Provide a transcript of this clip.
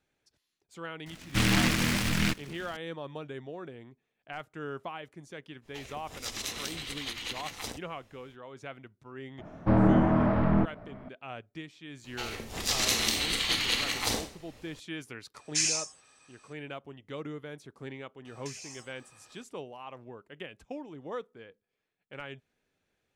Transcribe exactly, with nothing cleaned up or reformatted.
surrounding each of these holidays. And here I am on Monday morning after five consecutive days off, and I'm strangely exhausted. You know how it goes. You're always having to bring food, prepping uh, dishes. You're, uh, you're prepping multiple dishes. There's cleanup. You're cleaning up when you go to events. You're cleaning up when you're hosting events. It's just a lot of work. Again, totally worth it. And I